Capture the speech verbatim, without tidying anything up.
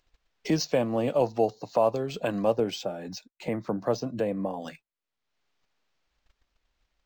His family, of both the father's and mother's sides, came from present-day Mali.